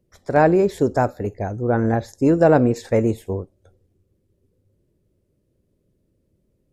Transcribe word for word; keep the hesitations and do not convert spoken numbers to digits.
Austràlia i Sud-àfrica durant l'estiu de l'hemisferi sud.